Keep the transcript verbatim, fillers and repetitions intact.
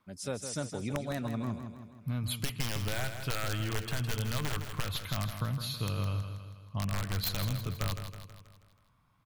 It's that simple. You don't land on the moon. And speaking of that, uh, you attended another press conference uh, on August seventh about